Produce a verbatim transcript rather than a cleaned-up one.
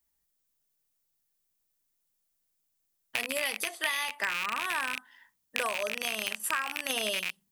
Hình như là chất da có ờ, độ nè, phong nè,